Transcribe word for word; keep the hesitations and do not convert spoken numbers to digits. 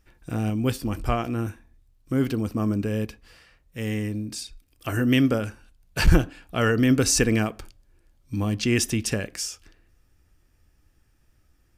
um, with my partner, moved in with mum and dad, and I remember I remember setting up my G S T tax